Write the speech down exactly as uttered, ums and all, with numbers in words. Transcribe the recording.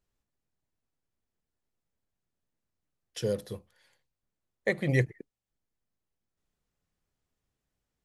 certo. E quindi